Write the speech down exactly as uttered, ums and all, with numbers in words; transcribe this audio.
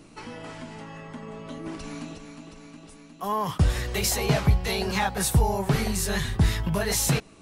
Uh, they say everything happens for a reason, but it seems